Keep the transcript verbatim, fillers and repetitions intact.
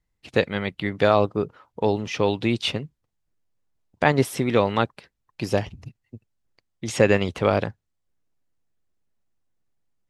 etmemek gibi bir algı olmuş olduğu için bence sivil olmak güzel liseden itibaren.